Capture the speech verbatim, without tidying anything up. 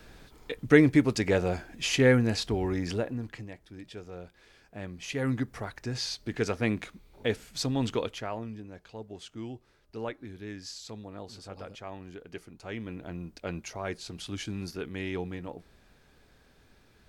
bringing people together, sharing their stories, letting them connect with each other, um, sharing good practice. Because I think if someone's got a challenge in their club or school, the likelihood is someone else has had that challenge at a different time and, and, and tried some solutions that may or may not